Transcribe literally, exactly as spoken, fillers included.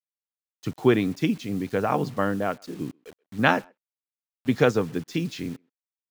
to quitting teaching because I was burned out too. Not because of the teaching,